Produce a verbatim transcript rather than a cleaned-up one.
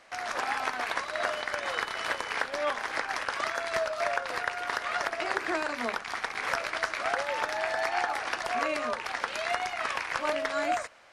Incredible. Man, what a nice